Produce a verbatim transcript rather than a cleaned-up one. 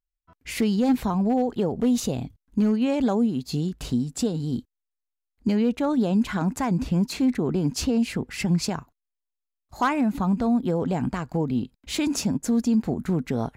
水淹房屋有危险，纽约楼宇局提建议。纽约州延长暂停驱逐令签署生效。华人房东有两大顾虑：申请租金补助者